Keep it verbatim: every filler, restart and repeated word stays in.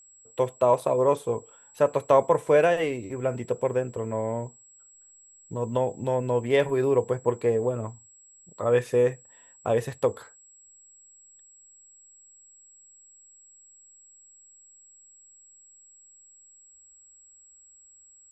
tostado sabroso. O sea, tostado por fuera y, y blandito por dentro, no, no, no, no, no viejo y duro, pues porque, bueno, a veces, a veces toca.